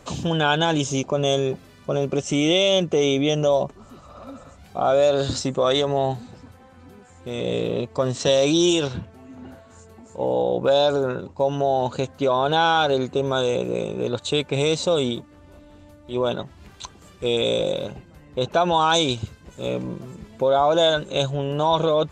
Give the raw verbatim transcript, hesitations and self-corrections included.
un análisis con el, con el presidente y viendo a ver si podíamos eh, conseguir o ver cómo gestionar el tema de, de, de los cheques, eso, y, y bueno, eh, estamos ahí. Eh, por ahora es un no rotundo.